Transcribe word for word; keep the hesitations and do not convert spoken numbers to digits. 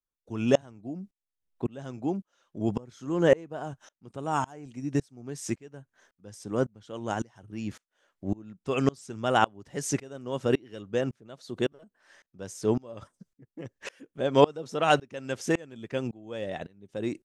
كلها نجوم كلها نجوم وبرشلونة ايه بقى مطلعه عيل جديد اسمه ميسي كده. بس الواد ما شاء الله عليه حريف، وبتوع نص الملعب وتحس كده ان هو فريق غلبان في نفسه كده. بس هم فاهم، هو ده بصراحة ده كان نفسيا اللي كان جوايا، يعني ان فريق